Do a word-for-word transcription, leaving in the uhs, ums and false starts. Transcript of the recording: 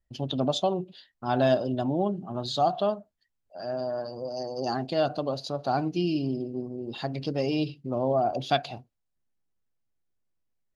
نحط ده بصل على الليمون على الزعتر. آه يعني كده طبق السلطة عندي حاجة كده إيه اللي هو الفاكهة.